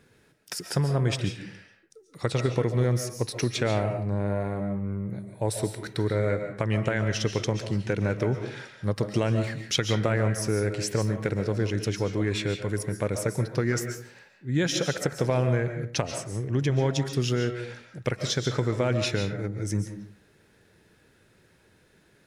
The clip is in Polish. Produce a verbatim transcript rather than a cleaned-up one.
Co mam na myśli? Chociażby porównując odczucia osób, które pamiętają jeszcze początki internetu, no to dla nich przeglądając jakieś strony internetowe, jeżeli coś ładuje się powiedzmy parę sekund, to jest jeszcze akceptowalny czas. Ludzie młodzi, którzy praktycznie wychowywali się z internetu,